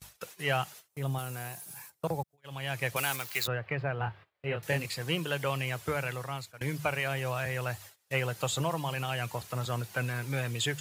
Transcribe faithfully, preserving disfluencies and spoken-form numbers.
ja ilman toukokuun ilman jääkiekon äm äm-kisoja kesällä ei ole tenniksen Wimbledonin ja pyöräily Ranskan ympäriajoa ei ole, ei ole tuossa normaalina ajankohtana, se on nyt myöhemmin syksyllä.